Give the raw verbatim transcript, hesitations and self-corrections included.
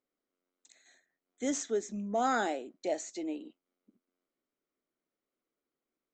This was my destiny.